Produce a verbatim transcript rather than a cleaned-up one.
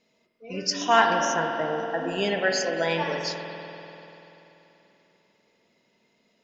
You taught me something of the universal language.